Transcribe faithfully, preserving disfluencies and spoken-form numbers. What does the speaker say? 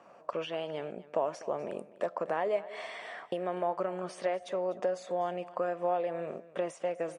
okruženjem, poslom i tako dalje. Imam ogromnu sreću da su oni koje volim pre svega